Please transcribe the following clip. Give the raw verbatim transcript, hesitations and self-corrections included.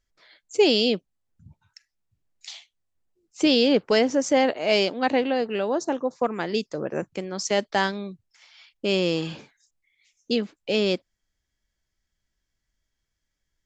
Sí, sí, puedes hacer eh, un arreglo de globos algo formalito, ¿verdad? Que no sea tan, eh, inf- eh,